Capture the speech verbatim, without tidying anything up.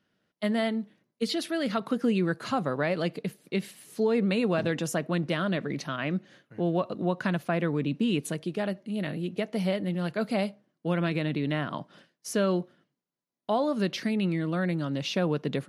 And then it's just really how quickly you recover, right? Like if, if Floyd Mayweather just like went down every time, right. well, what, what kind of fighter would he be? It's like, you got to, you know, you get the hit and then you're like, okay, what am I going to do now? So all of the training you're learning on this show with the different